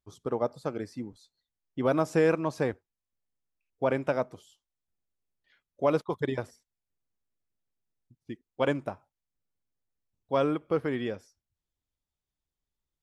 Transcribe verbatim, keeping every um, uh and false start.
pero gatos agresivos. Y van a ser, no sé, cuarenta gatos. ¿Cuál escogerías? Sí, cuarenta. ¿Cuál preferirías?